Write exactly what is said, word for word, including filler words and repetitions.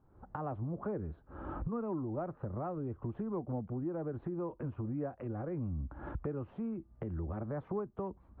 a las mujeres. No era un lugar cerrado y exclusivo como pudiera haber sido en su día el harén, pero sí el lugar de asueto